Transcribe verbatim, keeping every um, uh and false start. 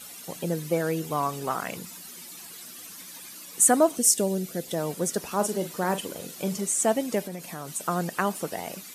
in a very long line. Some of the stolen crypto was deposited gradually into seven different accounts on Alphabay,